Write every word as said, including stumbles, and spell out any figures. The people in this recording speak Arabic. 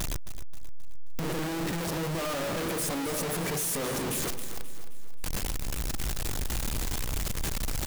ممكن نخرج بقى فكرة هندسة وفكرة استراتيجية.